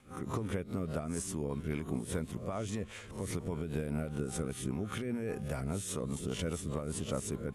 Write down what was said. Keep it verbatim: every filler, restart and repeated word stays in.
konkretno danas u ovom prilikom u centru pažnje, posle pobede nad selekcijom Ukrajine, danas, odnosno večeras u dvadeset časova i pet